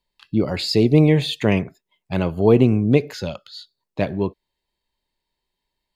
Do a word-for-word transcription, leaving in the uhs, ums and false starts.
You are saving your strength and avoiding mix-ups that will